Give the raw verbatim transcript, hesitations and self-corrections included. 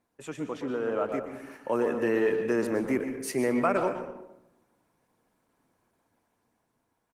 Eso es imposible de debatir o de, de, de desmentir. Sin embargo,